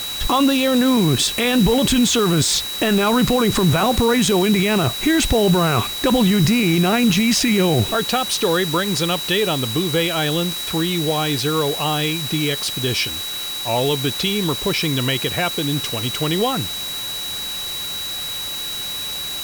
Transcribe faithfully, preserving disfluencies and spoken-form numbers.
on-the-air news and bulletin service. And now reporting from Valparaiso, Indiana, here's Paul Brown, W D nine G C O. Our top story brings an update on the Bouvet Island three Y zero I D expedition. All of the team are pushing to make it happen in twenty twenty-one.